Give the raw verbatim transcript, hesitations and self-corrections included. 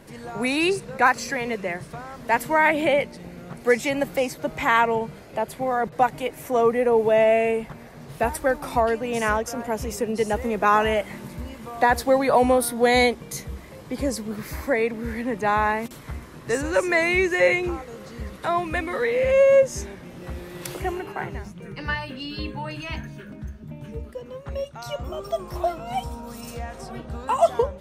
We got stranded there. That's where I hit Bridget in the face with a paddle. That's where our bucket floated away. That's where Carly and Alex and Presley stood and did nothing about it. That's where we almost went because we were afraid we were gonna die. This is amazing. Oh, memories. Okay, I'm gonna cry now. Am I a yee boy yet? I'm gonna make your mother cry. Oh.